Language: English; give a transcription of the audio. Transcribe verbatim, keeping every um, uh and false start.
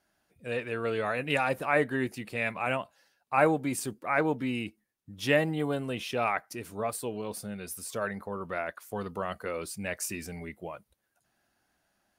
They, they really are. And yeah, I, I agree with you, Cam. I don't, I will be, I will be genuinely shocked if Russell Wilson is the starting quarterback for the Broncos next season, week one.